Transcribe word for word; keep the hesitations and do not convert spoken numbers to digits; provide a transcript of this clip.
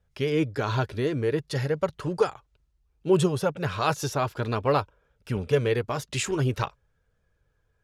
کہ ایک گاہک نے میرے چہرے پر تھوکا۔ مجھے اسے اپنے ہاتھ سے صاف کرنا پڑا کیونکہ میرے پاس ٹشو نہیں تھا۔